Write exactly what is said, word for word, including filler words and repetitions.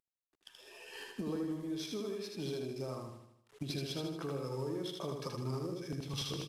La il·luminació és zenital, mitjançant claraboies alternades entre els